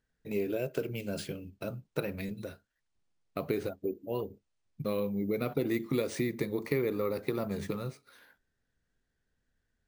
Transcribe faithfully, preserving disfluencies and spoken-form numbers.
Tenía la determinación tan tremenda, a pesar de todo. No, muy buena película, sí, tengo que verla ahora que la mencionas.